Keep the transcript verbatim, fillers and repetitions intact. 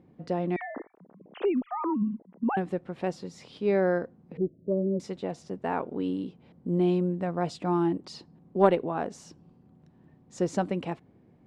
Diner. One of the professors here who strongly suggested that we name the restaurant what it was. So something cafe.